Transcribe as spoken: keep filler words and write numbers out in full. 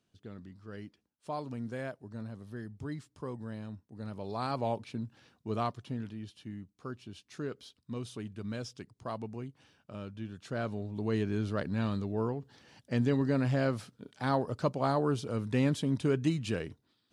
is going to be great. Following that, we're going to have a very brief program. We're going to have a live auction with opportunities to purchase trips, mostly domestic probably, uh, due to travel the way it is right now in the world. And then we're going to have hour, a couple hours of dancing to a D J.